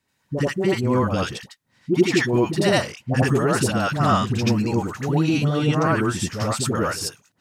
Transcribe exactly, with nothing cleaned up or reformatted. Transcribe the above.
that fit your budget. Get your quote today at Progressive dot com to join the over twenty-eight million drivers who trust Progressive.